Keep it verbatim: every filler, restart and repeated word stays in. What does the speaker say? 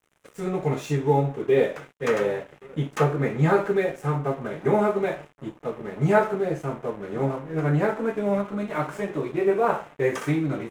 普通のこの四分音符で、えー、いっぱくめ、にはくめ、さんぱくめ、よんはくめ、いっぱくめ、にはくめ、さんぱくめ、よんはくめ、だからにはくめとよんはくめにアクセントを入れれば、えー、スイングのリズム